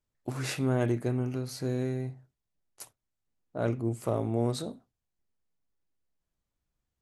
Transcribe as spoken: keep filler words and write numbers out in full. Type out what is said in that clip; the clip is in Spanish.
Uy, marica, no lo sé. ¿Algo famoso?